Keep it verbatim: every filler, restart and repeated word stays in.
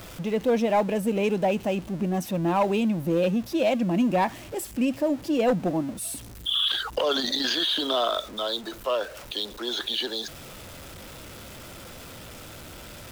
O diretor-geral brasileiro da Itaipu Binacional, Enio V R, que é de Maringá, explica o que é o bônus. Olha, existe na, na Embepar, que é a empresa que gerencia